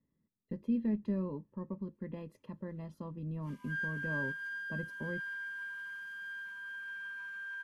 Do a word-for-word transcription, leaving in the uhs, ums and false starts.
Petit Verdot probably predates Cabernet Sauvignon in Bordeaux, but its origin